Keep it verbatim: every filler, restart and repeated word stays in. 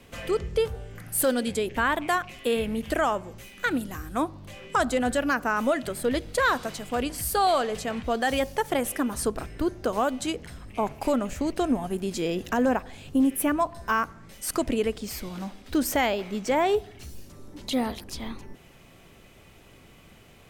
Tutti, sono D J Parda e mi trovo a Milano. Oggi è una giornata molto soleggiata, c'è fuori il sole, c'è un po' d'arietta fresca, ma soprattutto oggi ho conosciuto nuovi D J. Allora, iniziamo a scoprire chi sono. Tu sei D J? Giorgia.